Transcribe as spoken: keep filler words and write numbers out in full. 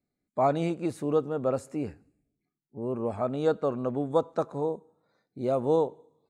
پانی ہی کی صورت میں برستی ہے، وہ روحانیت اور نبوت تک ہو یا وہ